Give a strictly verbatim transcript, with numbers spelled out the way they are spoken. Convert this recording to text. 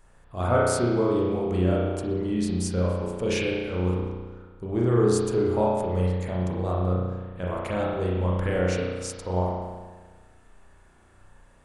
I hope Sir William will be able to amuse himself or fish it a little. The weather is too hot for me to come to London, and I can't leave my parish at this time.